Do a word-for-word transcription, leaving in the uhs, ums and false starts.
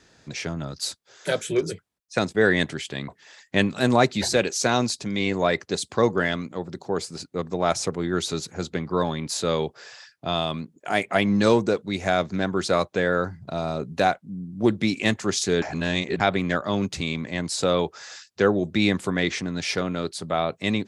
the show notes. Absolutely. Sounds very interesting. And and like you said, it sounds to me like this program over the course of the, of the last several years has, has been growing. So um, I, I know that we have members out there uh, that would be interested in having their own team. And so there will be information in the show notes about any